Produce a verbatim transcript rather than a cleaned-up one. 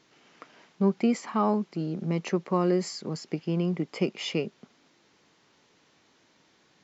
notice how the metropolis was beginning to take shape